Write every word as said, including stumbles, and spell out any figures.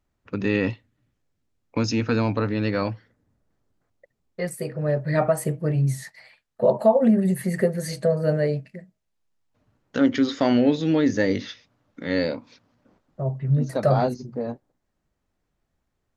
poder conseguir fazer uma provinha legal. Eu sei como é, eu já passei por isso. Qual, qual o livro de física que vocês estão usando aí? Então, a gente usa o famoso Moisés. É, Top, muito física top. básica.